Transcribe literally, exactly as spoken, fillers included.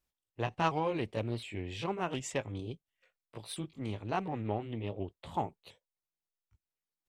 La parole est à Monsieur Jean-Marie Sermier, pour soutenir l'amendement numéro trente.